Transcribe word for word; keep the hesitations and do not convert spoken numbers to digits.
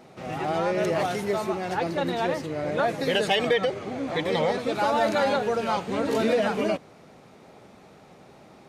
sign పెట్టు పెట్టినావా